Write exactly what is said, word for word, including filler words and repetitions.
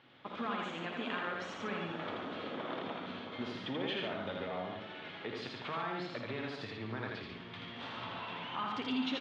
Uprising of the Arab Spring. The situation underground, it's a crimes against humanity. After Egypt